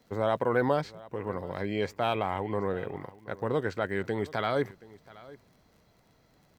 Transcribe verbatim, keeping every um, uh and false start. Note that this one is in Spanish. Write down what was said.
os dará problemas, pues bueno, ahí está la ciento noventa y uno, ¿de acuerdo? Que es la que yo tengo instalada y